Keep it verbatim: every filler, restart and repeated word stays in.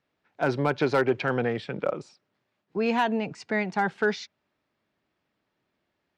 as much as our determination does. We had an experience, our first